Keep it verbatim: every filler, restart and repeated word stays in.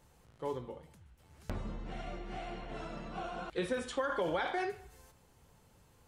Golden boy. Is his twerk a weapon?